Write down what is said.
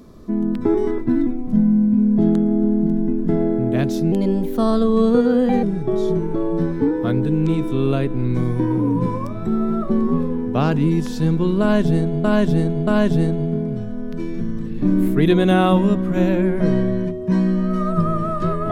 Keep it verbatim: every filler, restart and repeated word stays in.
Dancing in fall woods underneath the light moon, bodies symbolizing, symbolizing, symbolizing freedom in our prayer.